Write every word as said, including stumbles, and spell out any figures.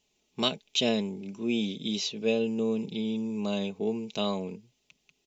Makchang Gui is well known in my hometown